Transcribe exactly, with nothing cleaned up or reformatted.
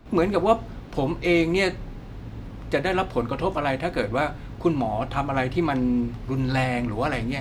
เหมือนกับว่าผมเองเนี่ยจะได้รับผลกระทบอะไรถ้าเกิดว่าคุณหมอทำอะไรที่มันรุนแรงหรือว่าอะไรเงี้ย